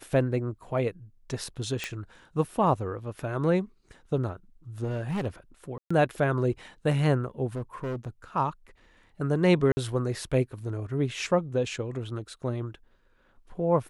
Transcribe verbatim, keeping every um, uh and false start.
fending, quiet disposition, the father of a family, though not the head of it. For in that family the hen overcrowed the cock, and the neighbors, when they spake of the notary, shrugged their shoulders and exclaimed, "Poor